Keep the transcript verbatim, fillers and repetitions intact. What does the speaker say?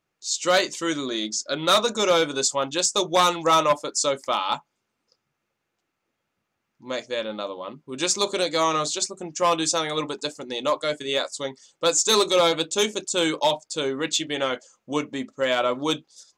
Straight through the legs. Another good over this one. Just the one run off it so far. Make that another one. We're just looking at going, I was just looking to try and do something a little bit different there. Not go for the outswing. But still a good over. Two for two off two. Richie Benaud would be proud. I would